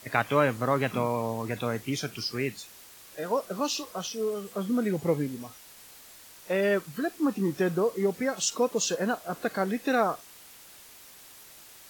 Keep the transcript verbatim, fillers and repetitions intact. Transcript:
εκατό ευρώ για το, για το ετήσιο του Switch. Εγώ, εγώ σου, ας, ας δούμε λίγο προβλήμα. Ε, βλέπουμε τη Nintendo η οποία σκότωσε ένα από τα καλύτερα